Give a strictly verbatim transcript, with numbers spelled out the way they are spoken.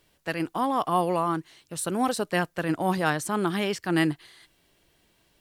ala-aulaan, jossa nuorisoteatterin ohjaaja Sanna Heiskanen